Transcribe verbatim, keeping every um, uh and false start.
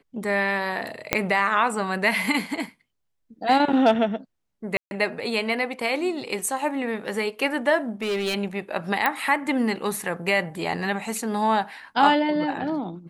ده إيه ده عظمة ده. اه. ده ده ب- يعني انا بيتهيألي ال- الصاحب اللي بيبقى زي كده ده بي يعني بيبقى بمقام حد من الأسرة بجد، يعني انا بحس ان هو اه، اخ لا لا بقى. اه.